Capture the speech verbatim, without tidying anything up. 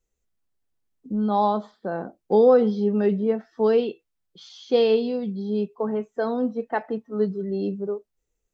Nossa, hoje o meu dia foi cheio de correção de capítulo de livro,